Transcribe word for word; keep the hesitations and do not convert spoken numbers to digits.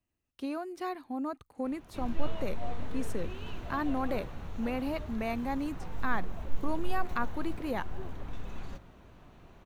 ᱠᱮᱣᱚᱱᱡᱷᱟᱲ ᱦᱚᱱᱚᱛ ᱠᱷᱚᱱᱤᱡᱽ ᱥᱚᱢᱯᱚᱫ ᱛᱮ ᱠᱤᱥᱟᱹᱬ ᱟᱨ ᱱᱚᱸᱰᱮ ᱢᱮᱬᱦᱮᱫ, ᱢᱮᱝᱜᱟᱱᱤᱡᱽ ᱟᱨ ᱠᱨᱳᱢᱤᱭᱟᱢ ᱟᱠᱚᱨᱤᱠ ᱨᱮᱭᱟᱜ